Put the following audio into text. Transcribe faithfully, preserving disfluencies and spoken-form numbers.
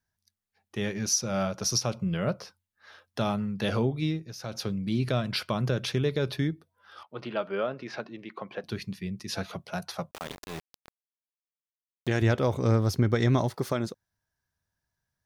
Der ist, äh, das ist halt ein Nerd. Dann der Hoagie ist halt so ein mega entspannter, chilliger Typ. Und die Laverne, die ist halt irgendwie komplett durch den Wind, die ist halt komplett verbreitet. Ja, die hat auch, äh, was mir bei ihr mal aufgefallen ist,